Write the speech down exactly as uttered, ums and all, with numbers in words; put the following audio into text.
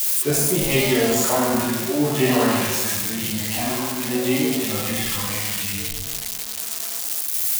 This behavior is common to all generators, including mechanical energy and electrical energy.